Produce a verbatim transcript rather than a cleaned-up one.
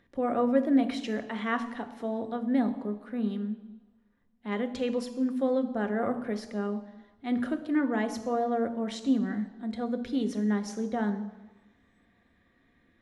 Pour over the mixture a half cupful of milk or cream. Add a tablespoonful of butter or Crisco and cook in a rice boiler or steamer until the peas are nicely done.